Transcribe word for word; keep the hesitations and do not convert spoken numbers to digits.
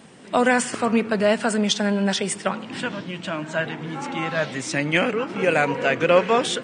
oraz w formie P D F a zamieszczane na naszej stronie. Przewodnicząca Rybnickiej Rady Seniorów Jolanta Grobosz